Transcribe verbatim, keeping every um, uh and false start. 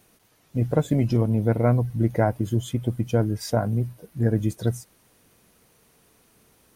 Nei prossimi giorni verranno pubblicati sul sito ufficiale del Summit le registrazioni.